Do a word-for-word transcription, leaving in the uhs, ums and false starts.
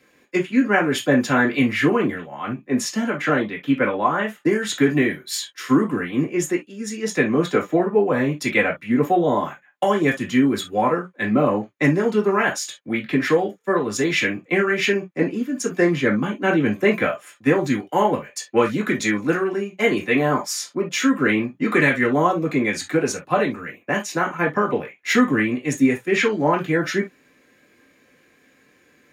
If you'd rather spend time enjoying your lawn instead of trying to keep it alive, there's good news. TruGreen is the easiest and most affordable way to get a beautiful lawn. All you have to do is water and mow, and they'll do the rest. Weed control, fertilization, aeration, and even some things you might not even think of. They'll do all of it, while you could do literally anything else. With TruGreen, you could have your lawn looking as good as a putting green. That's not hyperbole. TruGreen is the official lawn care treatment